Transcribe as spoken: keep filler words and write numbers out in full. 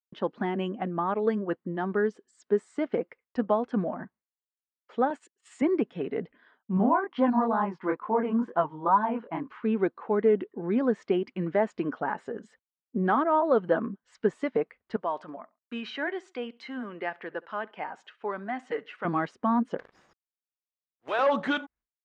financial planning and modeling with numbers specific to Baltimore, plus syndicated more generalized recordings of live and pre-recorded real estate investing classes, not all of them specific to Baltimore. Be sure to stay tuned after the podcast for a message from our sponsors. Well, good